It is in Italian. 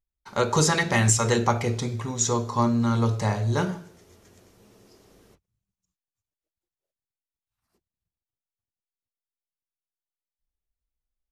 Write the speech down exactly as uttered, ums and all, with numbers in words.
Eh, cosa ne pensa del pacchetto incluso con l'hotel?